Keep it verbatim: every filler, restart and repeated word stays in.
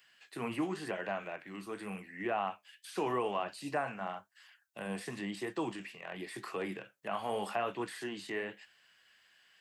这种优质点的蛋白，比如说这种鱼啊、瘦肉啊、鸡蛋呐、啊，呃，甚至一些豆制品啊，也是可以的。然后还要多吃一些